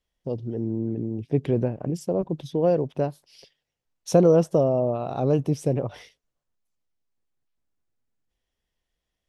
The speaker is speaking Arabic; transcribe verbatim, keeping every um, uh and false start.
طب من من الفكر ده أنا لسه بقى كنت صغير وبتاع. ثانوي يا اسطى، عملت ايه في ثانوي؟